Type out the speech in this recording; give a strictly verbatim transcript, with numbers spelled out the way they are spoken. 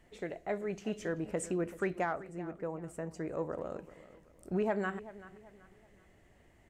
to every teacher because he would freak out because he would go into sensory overload. We have not